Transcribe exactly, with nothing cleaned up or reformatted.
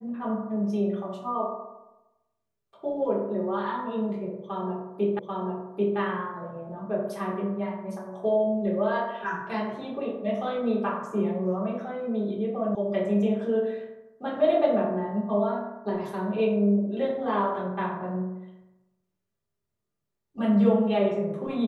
ทำคนจีนเขาชอบพูดหรือว่าอ้างอิงถึงความแบบปิดความแบบปิดตาอะไรเงี้ยเนาะแบบชายเป็นใหญ่ในสังคมหรือว่าค่ะการที่ผู้หญิงไม่ค่อยมีปากเสียงหรือว่าไม่ค่อยมีอิทธิพลแต่จริงๆคือมันไม่ได้เป็นแบบนั้นเพราะว่าหลายครั้งเองเรื่องราวต่างๆมันมันโยงใยถึงผู้หญิ